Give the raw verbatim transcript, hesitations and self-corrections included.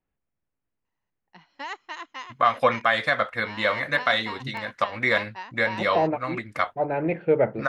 บางคนไปแค่แบบเทอมเดียวเนี้ยได้ไปอยู่จริงอ่ะสองเดือนเดือนเดียวแต่ตอนนั้นต้องบินกลับตอนนั้นนี่คือแบบ